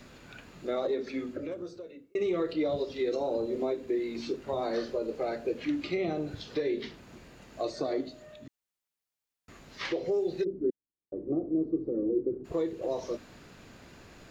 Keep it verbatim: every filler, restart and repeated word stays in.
Now, if you've never studied any archaeology at all, you might be surprised by the fact that you can date a site, the whole history, not necessarily, but quite often.